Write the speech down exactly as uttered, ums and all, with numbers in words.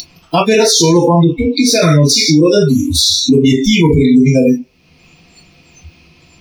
avverrà solo quando tutti saranno al sicuro dal virus. L'obiettivo per il duemila